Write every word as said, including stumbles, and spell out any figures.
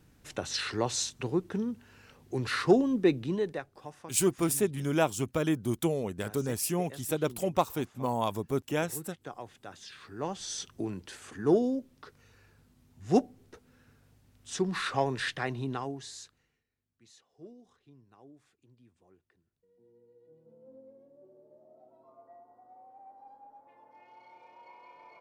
Das Schloss drücken. Je possède une large palette de tons et d'intonations qui s'adapteront parfaitement à vos podcasts. Zum Schornstein hinaus, bis hoch hinauf in die Wolken.